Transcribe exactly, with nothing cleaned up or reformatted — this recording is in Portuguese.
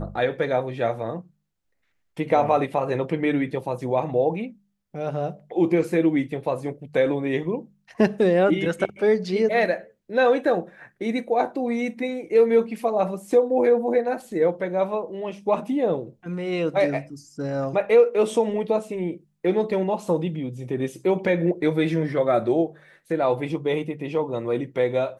Aí eu pegava o Javan, ficava Hum. ali fazendo. O primeiro item eu fazia o Armog, Aham. o terceiro item eu fazia um Cutelo Negro. Meu Deus, tá E, e- e perdido. era. Não, então. E de quarto item eu meio que falava: se eu morrer, eu vou renascer. Aí eu pegava um Anjo Guardião. Meu É, Deus é, do céu. mas eu, eu sou muito assim. Eu não tenho noção de builds, entendeu? Eu pego, eu vejo um jogador, sei lá, eu vejo o B R T T jogando, aí ele pega